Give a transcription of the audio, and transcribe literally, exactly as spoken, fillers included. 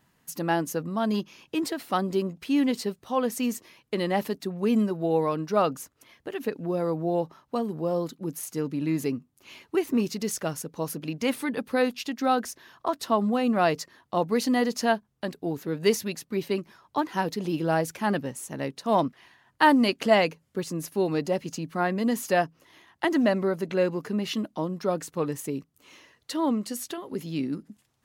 amounts of money into funding punitive policies in an effort to win the war on drugs. But if it were a war, well, the world would still be losing. With me to discuss a possibly different approach to drugs are Tom Wainwright, our Britain editor and author of this week's briefing on how to legalise cannabis. Hello, Tom. And Nick Clegg, Britain's former Deputy Prime Minister and a member of the Global Commission on Drugs Policy. Tom, to start with you,